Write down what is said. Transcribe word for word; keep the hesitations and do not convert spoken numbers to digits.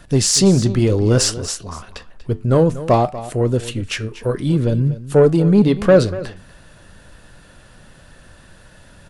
They seem to be a listless lot, with no thought for the future or even for the immediate present.